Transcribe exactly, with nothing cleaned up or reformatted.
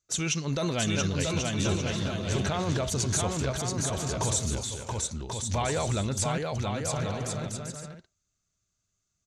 zwischen und dann rein in den Rechner. Von Canon gab es das in Software, kostenlos. War ja auch lange Zeit, war ja auch lange Zeit.